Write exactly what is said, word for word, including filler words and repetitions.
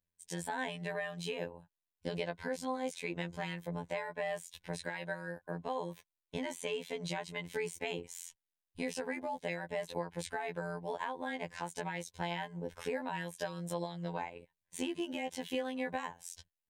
It's designed around you. You'll get a personalized treatment plan from a therapist, prescriber, or both in a safe and judgment-free space. Your Cerebral therapist or prescriber will outline a customized plan with clear milestones along the way, so you can get to feeling your best.